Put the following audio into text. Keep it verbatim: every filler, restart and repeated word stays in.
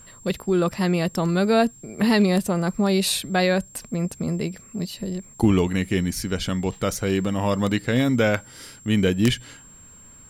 hogy kullog Hamilton mögött. Hamiltonnak ma is bejött, mint mindig. Úgyhogy... Kullognék én is szívesen Bottas helyében a harmadik helyen, de mindegy is.